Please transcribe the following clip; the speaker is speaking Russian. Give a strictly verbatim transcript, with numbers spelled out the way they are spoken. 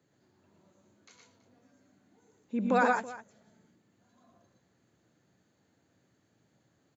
ебать